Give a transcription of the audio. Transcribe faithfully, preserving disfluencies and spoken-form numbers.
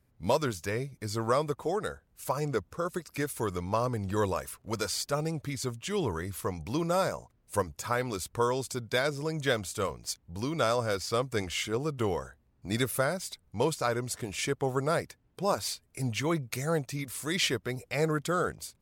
Mother's Day is around the corner. Find the perfect gift for the mom in your life with a stunning piece of jewelry from Blue Nile. From timeless pearls to dazzling gemstones, Blue Nile has something she'll adore. Need it fast? Most items can ship overnight. Plus, enjoy guaranteed free shipping and returns.